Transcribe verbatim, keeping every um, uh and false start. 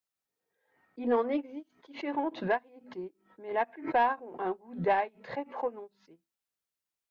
Il en existe différentes variétés, mais la plupart ont un goût d'ail très prononcé.